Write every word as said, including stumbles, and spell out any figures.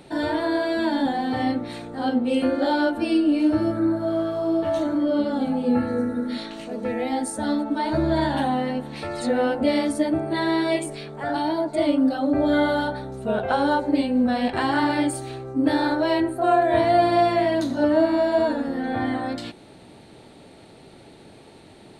I'll be loving you, loving you for the rest of my life. Through days and nights, I'll thank Allah for opening my eyes now and forever.